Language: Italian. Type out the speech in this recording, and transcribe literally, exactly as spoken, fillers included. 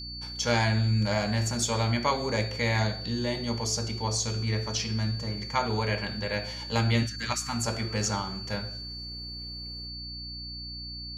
Cioè, nel senso, la mia paura è che il legno possa tipo assorbire facilmente il calore e rendere l'ambiente della stanza più pesante.